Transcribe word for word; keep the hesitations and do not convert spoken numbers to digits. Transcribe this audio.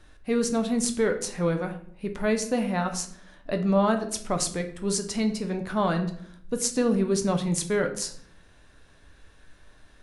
He was not in spirits, however. He praised their house, admired its prospect, was attentive and kind, but still he was not in spirits.